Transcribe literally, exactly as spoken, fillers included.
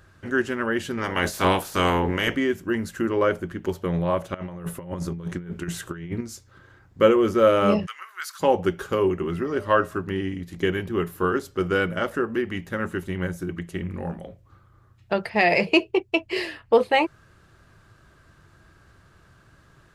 younger generation than myself, so maybe it rings true to life that people spend a lot of time on their phones and looking at their screens. But it was, uh, the Yeah. movie was called The Code. It was really hard for me to get into at first, but then after maybe ten or fifteen minutes, it became normal. Okay. Well, thank